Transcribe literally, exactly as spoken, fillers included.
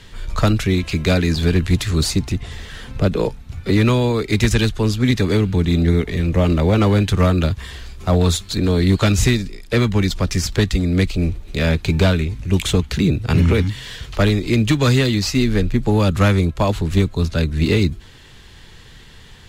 country. Kigali is a very beautiful city, but uh, you know, it is a responsibility of everybody in in Rwanda. When I went to Rwanda, I was, you know, you can see everybody's participating in making uh, Kigali look so clean and mm-hmm. great. But in, in Juba here, you see even people who are driving powerful vehicles like V eight.